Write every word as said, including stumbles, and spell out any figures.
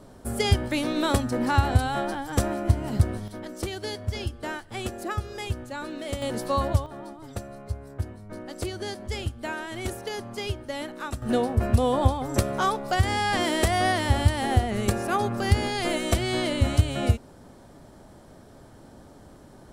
Every mountain high until the day that ain't I made I made it for. Until the day that is the day that I'm no more. Always, always.